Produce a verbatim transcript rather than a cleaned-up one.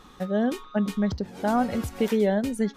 Und ich möchte Frauen inspirieren, sich